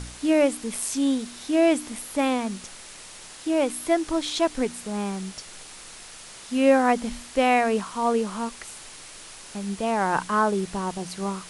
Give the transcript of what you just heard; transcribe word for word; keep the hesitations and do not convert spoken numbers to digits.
Here is the sea, here is the sand, here is simple shepherd's land. Here are the fairy hollyhocks, and there are Ali Baba's rocks.